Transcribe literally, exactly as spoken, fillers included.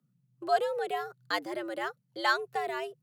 Baramura, Atharamura, Longtharai